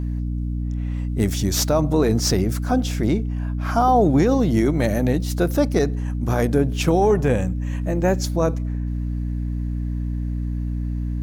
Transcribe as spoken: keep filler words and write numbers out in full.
If you stumble in safe country, how will you manage the thicket by the Jordan? And that's what